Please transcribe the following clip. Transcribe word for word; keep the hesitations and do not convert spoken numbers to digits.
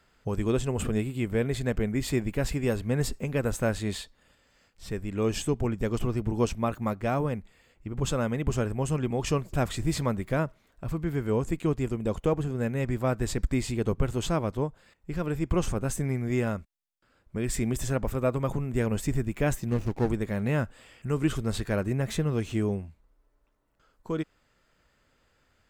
οδηγώντας την Ομοσπονδιακή Κυβέρνηση να επενδύσει σε ειδικά σχεδιασμένες εγκαταστάσεις. Σε δηλώσεις του, ο πολιτιακός πρωθυπουργός Μαρκ Μαγκάουεν είπε πως αναμένει πως ο αριθμός των λοιμόξεων θα αυξηθεί σημαντικά, αφού επιβεβαιώθηκε ότι εβδομήντα οκτώ από τους εβδομήντα εννέα επιβάτες σε πτήση για το Πέρθ το Σάββατο είχαν βρεθεί πρόσφατα στην Ινδία. Μέχρι στιγμής, τέσσερα από αυτά τα άτομα έχουν διαγνωστεί θετικά στην νόσο κόβιντ δεκαεννέα, ενώ βρίσκονταν σε καραντίνα ξενοδοχείου.